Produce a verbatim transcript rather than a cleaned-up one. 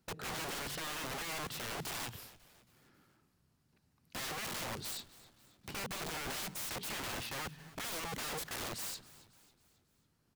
the corruption into death. There was people in that situation in God's grace.